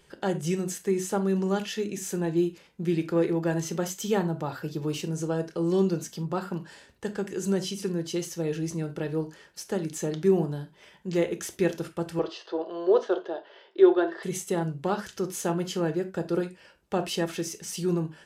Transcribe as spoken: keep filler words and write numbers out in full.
Одиннадцатый, самый младший из сыновей великого Иоганна Себастьяна Баха. Его еще называют лондонским Бахом, так как значительную часть своей жизни он провел в столице Альбиона. Для экспертов по творчеству Моцарта Иоганн Христиан Бах – тот самый человек, который, пообщавшись с юным